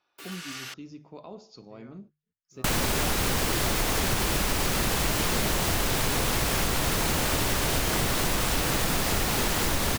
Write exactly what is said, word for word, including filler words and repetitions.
Um dieses Risiko auszuräumen, setzen